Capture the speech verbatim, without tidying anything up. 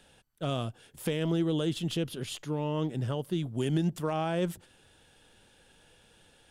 Uh, family relationships are strong and healthy. Women thrive.